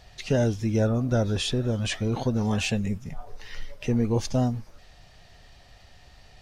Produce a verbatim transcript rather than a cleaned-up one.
که از دیگران در رشته دانشگاهی خودمان شنیدیم که می گفتند